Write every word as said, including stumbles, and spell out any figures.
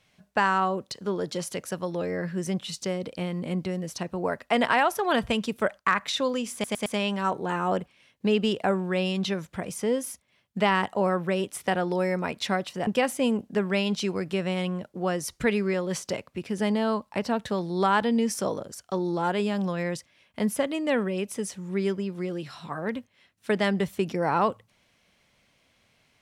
about the logistics of a lawyer who's interested in, in doing this type of work. And I also want to thank you for actually say, saying out loud maybe a range of prices that or rates that a lawyer might charge for that. I'm guessing the range you were giving was pretty realistic, because I know I talked to a lot of new solos, a lot of young lawyers, and setting their rates is really, really hard for them to figure out.